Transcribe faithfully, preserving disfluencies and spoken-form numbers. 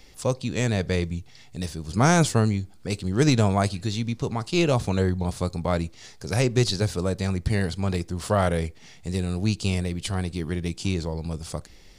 Fuck you and that baby. And if it was mine from you, making me really don't like you because you be putting my kid off on every motherfucking body. Because I hate bitches that feel like they only parents Monday through Friday. And then on the weekend, they be trying to get rid of their kids all the motherfucking